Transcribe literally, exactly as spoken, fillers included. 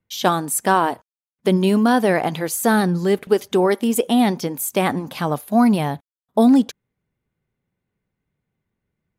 Sean Scott. The new mother and her son lived with Dorothy's aunt in Stanton, California, only